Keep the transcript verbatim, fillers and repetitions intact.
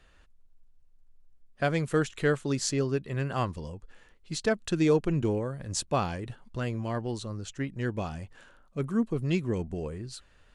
Having first carefully sealed it in an envelope, he stepped to the open door and spied, playing marbles on the street nearby, a group of Negro boys